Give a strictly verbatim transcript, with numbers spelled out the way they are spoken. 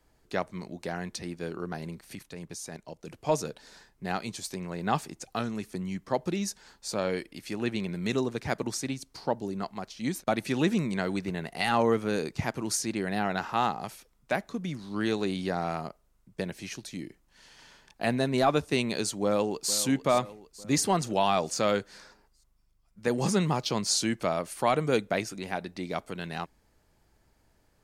government will guarantee the remaining fifteen percent of the deposit. Now, interestingly enough, it's only for new properties. So if you're living in the middle of a capital city, it's probably not much use. But if you're living, you know, within an hour of a capital city or an hour and a half, that could be really uh, beneficial to you. And then the other thing as well, well super, well, well, this one's wild. So there wasn't much on super. Frydenberg basically had to dig up an announcement.